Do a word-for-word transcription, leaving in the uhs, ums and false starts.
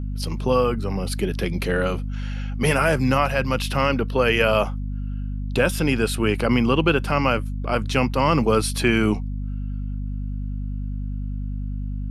some plugs. I'm going to get it taken care of. Man, I have not had much time to play uh, Destiny this week. I mean, a little bit of time I've I've jumped on was to